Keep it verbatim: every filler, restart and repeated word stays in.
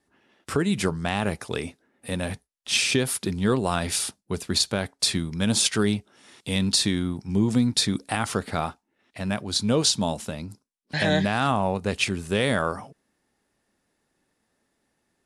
pretty dramatically in a shift in your life with respect to ministry into moving to Africa. And that was no small thing. Uh-huh. And now that you're there,